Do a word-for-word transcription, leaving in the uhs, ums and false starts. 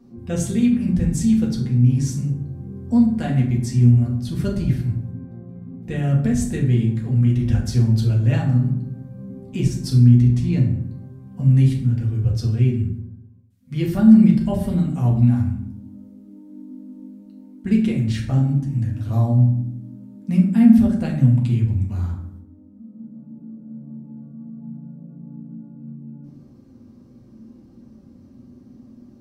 das Leben intensiver zu genießen und deine Beziehungen zu vertiefen. Der beste Weg, um Meditation zu erlernen, ist zu meditieren und nicht nur darüber zu reden. Wir fangen mit offenen Augen an. Blicke entspannt in den Raum, nimm einfach deine Umgebung wahr.